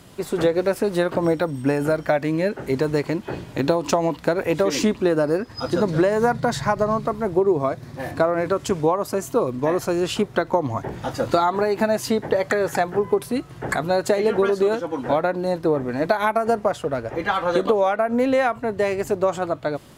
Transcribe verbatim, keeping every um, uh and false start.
কিছু জ্যাকেট আছে যেরকম এটা ব্লেজার কাটিং এর, এটা দেখেন এটাও চমৎকার, এটাও শিপ লেদারের, কিন্তু ব্লেজারটা সাধারণত আপনার গরু হয়, কারণ এটা হচ্ছে বড় সাইজ, তো বড় সাইজের শিপটা কম হয়। তো আমরা এখানে শিপটা একটা স্যাম্পল করছি, আপনারা চাইলে গরু দিয়ে অর্ডার নিতে পারবেন। এটা আট হাজার পাঁচশো টাকা, কিন্তু অর্ডার নিলে আপনার দেখা গেছে দশ হাজার টাকা।